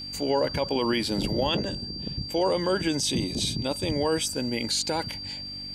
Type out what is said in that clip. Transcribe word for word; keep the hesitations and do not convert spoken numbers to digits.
for a couple of reasons. One, for emergencies. Nothing worse than being stuck